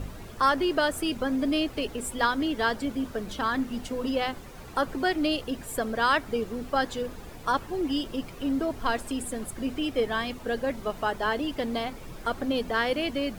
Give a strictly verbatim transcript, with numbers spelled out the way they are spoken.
आदिवासी बंधने ते इस्लामी राज्य दी पन्छान गी छोड़ियै अकबर ने इक सम्राट दे रूपा च आपूं गी इक इंडो फारसी संस्कृति दे राहें प्रगट वफादारी कन्नै अपने दायरे दे